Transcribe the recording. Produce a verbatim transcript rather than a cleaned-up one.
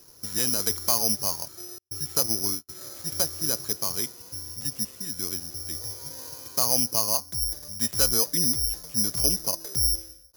viennent avec Parampara, si savoureuse, si facile à préparer, difficile de résister. Parampara, des saveurs uniques qui ne trompent pas.